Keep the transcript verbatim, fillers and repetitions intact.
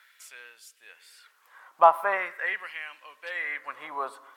says this. By faith, Abraham obeyed when he was